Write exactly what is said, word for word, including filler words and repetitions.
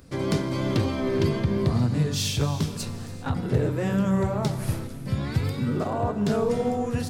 Money's short, I'm living rough. Lord knows it's